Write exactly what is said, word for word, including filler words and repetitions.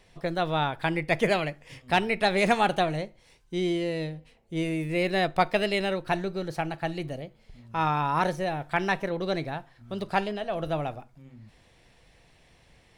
ಅಂದವ ಕಣ್ಣಿಟ್ಟಾಕಿದವಳೆ ಕಣ್ಣಿಟ್ಟ ಬೇರೆ ಮಾಡ್ತಾವಳೆ. ಈ ಇದೇನ ಪಕ್ಕದಲ್ಲಿ ಏನಾದ್ರು ಕಲ್ಲುಗಳು ಸಣ್ಣ ಕಲ್ಲಿದ್ದರೆ ಆ ಆರಿಸಿ ಕಣ್ಣಾಕಿರೋ ಹುಡುಗನಿಗ ಒಂದು ಕಲ್ಲಿನಲ್ಲಿ ಹೊಡೆದವಳವ.